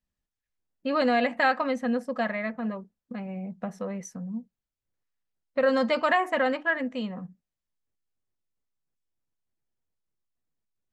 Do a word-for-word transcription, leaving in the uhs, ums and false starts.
Y bueno, él estaba comenzando su carrera cuando eh, pasó eso, ¿no? Pero no te acuerdas de Servando y Florentino.